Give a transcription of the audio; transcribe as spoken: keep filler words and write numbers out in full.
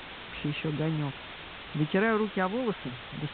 Еще огонек. Вытираю руки о волосы,